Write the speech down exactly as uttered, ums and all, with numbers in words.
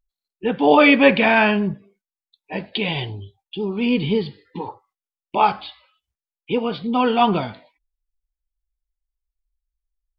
The boy began again to read his book, but he was no longer